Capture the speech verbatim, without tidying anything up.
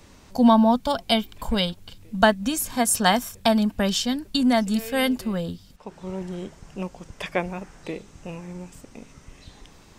Kumamoto earthquake, but this has left an impression in a different way. 心に残ったかなって思いますね。